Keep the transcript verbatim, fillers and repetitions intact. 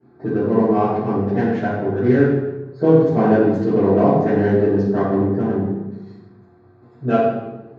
to the little rock on the camp shack over here. So to find out these two little rocks, I named them as properly timed. Now,